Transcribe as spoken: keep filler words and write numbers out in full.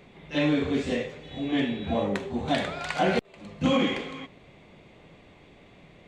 তাই ওই কইছে উমেন বড় কোথায় আর দুই